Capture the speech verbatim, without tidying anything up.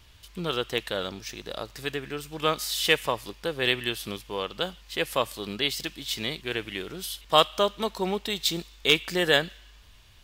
Bunları da tekrardan bu şekilde aktif edebiliyoruz. Buradan şeffaflık da verebiliyorsunuz bu arada. Şeffaflığını değiştirip içini görebiliyoruz. Patlatma komutu için ekleden